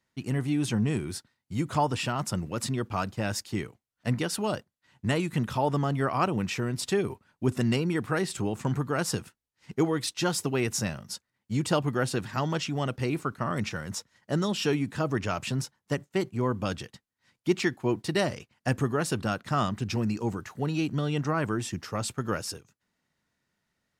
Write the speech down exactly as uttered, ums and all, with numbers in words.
interviews or news, you call the shots on what's in your podcast queue. And guess what? Now you can call them on your auto insurance too, with the Name Your Price tool from Progressive. It works just the way it sounds. You tell Progressive how much you want to pay for car insurance, and they'll show you coverage options that fit your budget. Get your quote today at Progressive dot com to join the over twenty-eight million drivers who trust Progressive.